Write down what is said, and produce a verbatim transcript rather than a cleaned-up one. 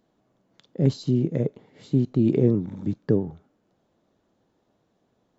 S G X C T and BTO